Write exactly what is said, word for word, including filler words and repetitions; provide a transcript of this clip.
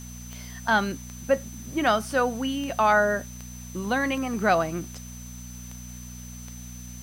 Um, but, you know, so we are learning and growing